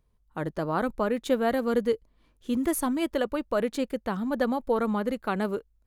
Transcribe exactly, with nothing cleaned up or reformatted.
அடுத்த வாரம் பரீட்சை வேற வருது, இந்த சமயத்துல போய் பரீட்சைக்கு தாமதமா போற மாதிரி கனவு.